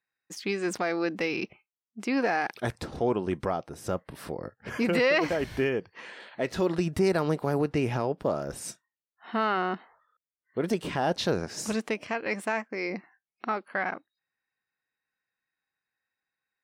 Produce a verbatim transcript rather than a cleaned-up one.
Jesus, why would they do that? I totally brought this up before. You did? I did. I totally did. I'm like, why would they help us? Huh. What if they catch us? What if they catch? Exactly. Oh, crap.